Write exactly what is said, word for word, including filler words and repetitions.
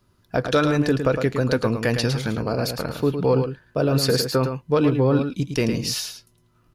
Actualmente el parque cuenta con canchas renovadas para fútbol, baloncesto, voleibol y tenis.